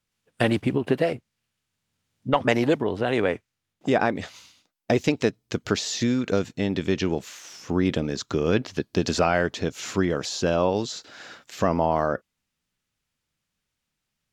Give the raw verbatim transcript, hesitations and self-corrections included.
many people today. Not many liberals, anyway. Yeah, I mean, I think that the pursuit of individual freedom is good, the, the desire to free ourselves from our